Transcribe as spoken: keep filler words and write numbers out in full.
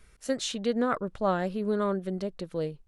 Since she did not reply, he went on vindictively.